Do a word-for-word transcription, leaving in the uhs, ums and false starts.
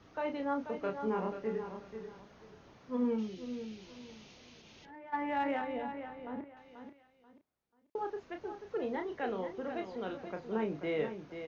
回でなんとかつながってる。うん。いやいやいやいやいやいや。私別に特に何かのプロフェッショナルとかじゃないんで、